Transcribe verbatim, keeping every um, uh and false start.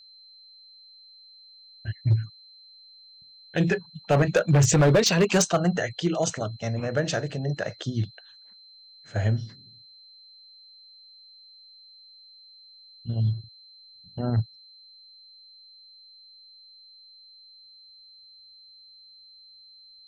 انت طب انت بس ما يبانش عليك يا اسطى ان انت اكيل اصلا، يعني ما يبانش عليك ان انت اكيل. فاهم؟ مم. مم.